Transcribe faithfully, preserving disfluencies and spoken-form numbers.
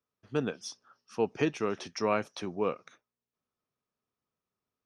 minutes for Pedro to drive to work.